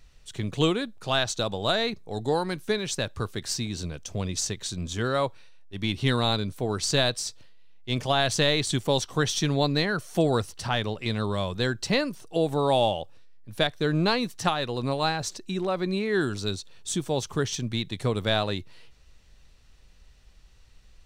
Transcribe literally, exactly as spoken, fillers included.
It's concluded, Class double A. O'Gorman finished that perfect season at twenty-six and zero. They beat Huron in four sets. In Class A, Sioux Falls Christian won their fourth title in a row, their tenth overall. In fact, their ninth title in the last eleven years as Sioux Falls Christian beat Dakota Valley